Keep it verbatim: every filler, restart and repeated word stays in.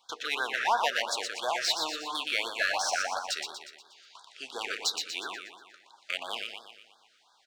Completing one and answer yes, who he gave that assignment to. He gave it to you and me.